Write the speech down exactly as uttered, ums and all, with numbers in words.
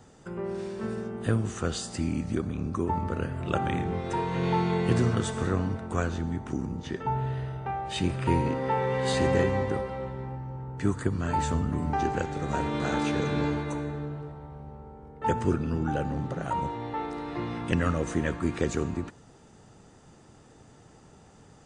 È un fastidio, mi ingombra la mente ed uno spron quasi mi punge, sì che, sedendo, più che mai son lunge da trovar pace a luogo. Eppur nulla non bramo, e non ho fino a qui cagion di